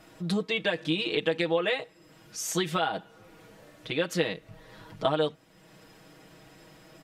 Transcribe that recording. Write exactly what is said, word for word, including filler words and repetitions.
পদ্ধতিটা কি এটাকে বলে সিফাত। ঠিক আছে, তাহলে